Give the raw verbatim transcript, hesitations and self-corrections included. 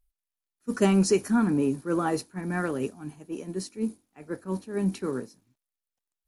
Fukang's economy relies primarily on heavy industry, agriculture and tourism.